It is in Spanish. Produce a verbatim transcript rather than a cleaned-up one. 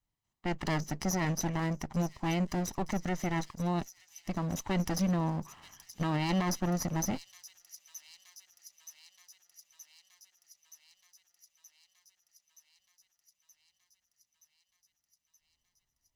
detrás de que sean solamente como cuentos o que prefieras como, digamos, cuentos y no novelas, por decirlo así.